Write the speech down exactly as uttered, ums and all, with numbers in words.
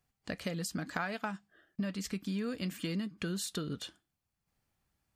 der kaldes Makaira, når de skal give en fjende dødsstødet.